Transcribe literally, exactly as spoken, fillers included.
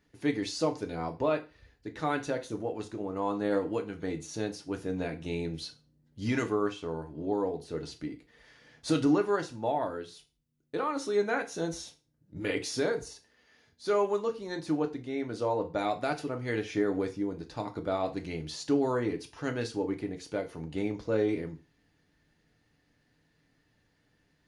figure something out. But the context of what was going on there wouldn't have made sense within that game's universe or world, so to speak. So Deliver Us Mars, it honestly, in that sense, makes sense. So when looking into what the game is all about, that's what I'm here to share with you and to talk about the game's story, its premise, what we can expect from gameplay, and